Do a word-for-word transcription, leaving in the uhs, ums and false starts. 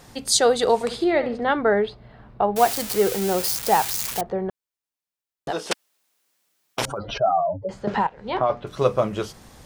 It shows you over here these numbers of what to do in those steps that they're not. This is for chow. It's the pattern, yeah. How to clip them just